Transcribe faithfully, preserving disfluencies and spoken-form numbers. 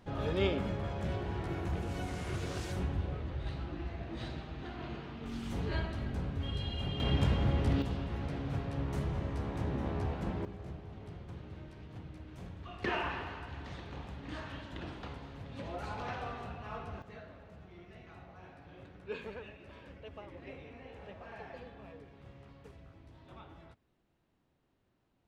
Ini. Tepat, tepat, tepat.